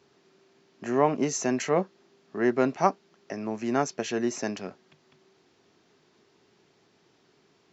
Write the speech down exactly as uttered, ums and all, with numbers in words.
Jurong East Central Raeburn Park and Novena Specialist Centre